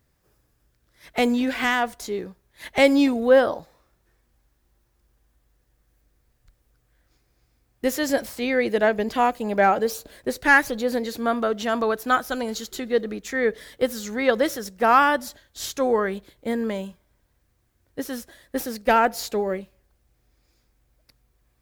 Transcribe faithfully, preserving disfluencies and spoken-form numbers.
And you have to, and you will. This isn't theory that I've been talking about. This, this passage isn't just mumbo jumbo. It's not something that's just too good to be true. It's real. This is God's story in me. This is, this is God's story.